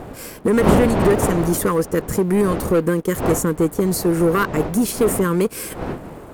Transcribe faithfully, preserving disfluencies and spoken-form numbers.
Le match de Ligue deux de samedi soir au Stade Tribu entre Dunkerque et Saint-Etienne se jouera à guichet fermé.